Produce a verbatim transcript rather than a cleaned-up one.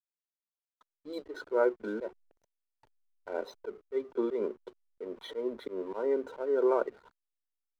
He described Lent as the big link in changing my entire life.